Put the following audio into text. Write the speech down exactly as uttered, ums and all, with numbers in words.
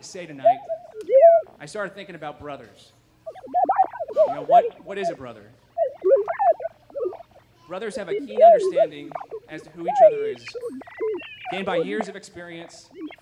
say tonight, I started thinking about brothers. You know, what, what is a brother? Brothers have a keen understanding as to who each other is, gained by years of experience,